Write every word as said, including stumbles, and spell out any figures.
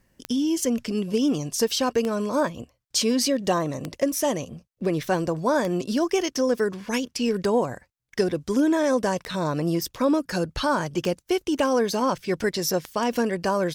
Ease and convenience of shopping online. Choose your diamond and setting. When you find the one, you'll get it delivered right to your door. Go to Blue Nile dot com and use promo code P O D to get fifty dollars off your purchase of five hundred dollars